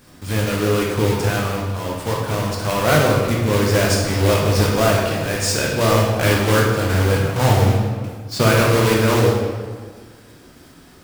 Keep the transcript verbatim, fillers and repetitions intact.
in a really cool town called Fort Collins, Colorado. People always ask me, what was it like? And I said, well, I worked and I went home, so I don't really know